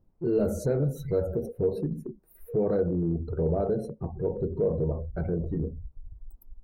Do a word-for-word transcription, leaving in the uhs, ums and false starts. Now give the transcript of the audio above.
Les seves restes fòssils foren trobades a prop de Còrdova, Argentina.